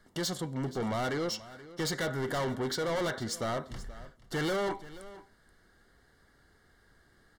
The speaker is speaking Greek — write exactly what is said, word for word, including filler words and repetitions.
Και σε αυτό που μου είπε ο Μάριος και σε κάτι δικά μου που ήξερα, όλα κλειστά. Και λέω,